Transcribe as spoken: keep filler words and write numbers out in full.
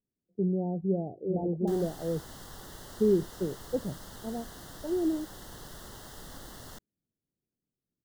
Ich bin ja hier eher ja, Seele aus Tee. So, okay. Aber sagen wir mal,